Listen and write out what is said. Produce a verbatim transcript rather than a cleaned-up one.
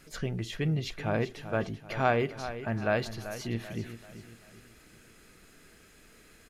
niedrigen Geschwindigkeit war die Kite ein leichtes Ziel für die